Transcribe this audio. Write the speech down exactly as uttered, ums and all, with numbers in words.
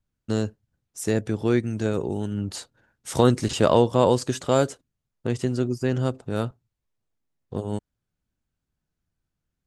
eine sehr beruhigende und freundliche Aura ausgestrahlt, wenn ich den so gesehen habe, ja.